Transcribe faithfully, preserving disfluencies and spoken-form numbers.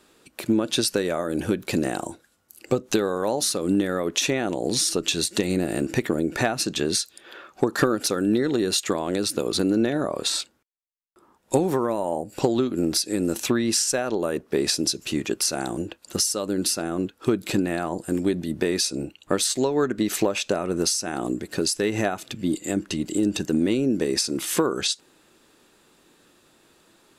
much as they are in Hood Canal. But there are also narrow channels, such as Dana and Pickering Passages, where currents are nearly as strong as those in the Narrows. Overall, pollutants in the three satellite basins of Puget Sound, the Southern Sound, Hood Canal, and Whidbey Basin, are slower to be flushed out of the Sound because they have to be emptied into the main basin first.